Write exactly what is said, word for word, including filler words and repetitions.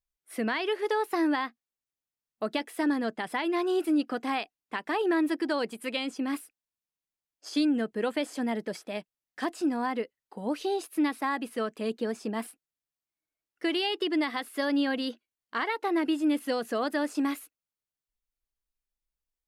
スマイル不動産は、お客様の多彩なニーズに応え、高い満足度を実現します。真のプロフェッショナルとして、価値のある高品質なサービスを提供します。クリエイティブな発想により、新たなビジネスを創造します。